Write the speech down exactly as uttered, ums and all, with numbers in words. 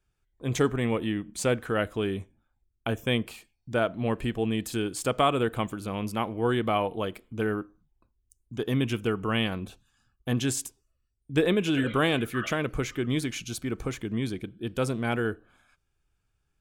interpreting what you said correctly, I think that more people need to step out of their comfort zones, not worry about like their the image of their brand, and just the image of your brand. If you're trying to push good music, should just be to push good music. It, it doesn't matter